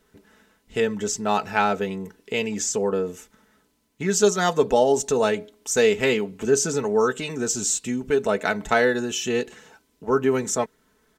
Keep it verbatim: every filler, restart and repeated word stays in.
him just not having any sort of, he just doesn't have the balls to like say, hey, this isn't working. This is stupid. Like, I'm tired of this shit. We're doing something.